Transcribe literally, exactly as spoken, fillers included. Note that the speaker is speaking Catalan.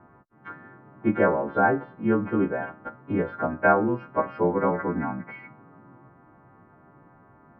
Piqueu els alls i el julivert i escampeu-los per sobre els ronyons.